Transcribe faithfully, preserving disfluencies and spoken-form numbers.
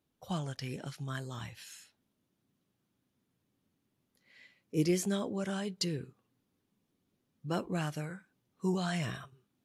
quality of my life. It is not what I do, but rather who I am